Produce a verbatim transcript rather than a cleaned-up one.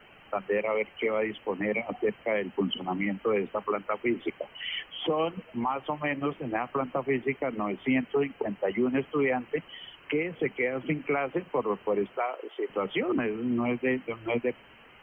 Santander a ver qué va a disponer acerca del funcionamiento de esta planta física. Son más o menos en esa planta física novecientos cincuenta y uno estudiantes que se quedan sin clases por, por esta situación. No es de, no es de